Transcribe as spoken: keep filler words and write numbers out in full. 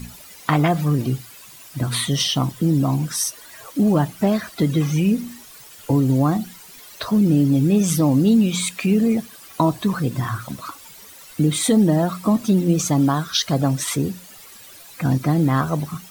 à la volée, dans ce champ immense où, à perte de vue, au loin, trônait une maison minuscule entourée d'arbres. Le semeur continuait sa marche cadencée, quand un arbre,